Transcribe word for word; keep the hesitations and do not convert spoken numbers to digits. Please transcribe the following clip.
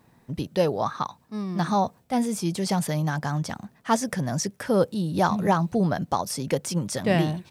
比对我好，嗯，然后但是其实就像Selina刚刚讲，他是可能是刻意要让部门保持一个竞争力，